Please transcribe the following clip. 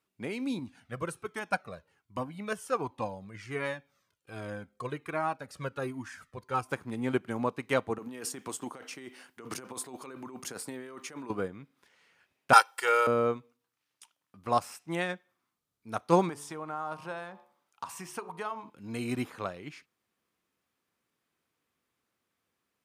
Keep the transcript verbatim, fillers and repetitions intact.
Nejmíň, nebo respektive takhle. Bavíme se o tom, že eh, kolikrát, tak jsme tady už v podcastech měnili pneumatiky a podobně, jestli posluchači dobře poslouchali, budou přesně vědět, o čem mluvím, tak eh, vlastně na toho misionáře asi se udělám nejrychlejš,